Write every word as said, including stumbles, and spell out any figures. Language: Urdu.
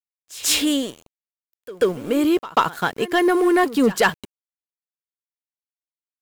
چھی! تم میرے پاخانے کا نمونہ کیوں چاہتے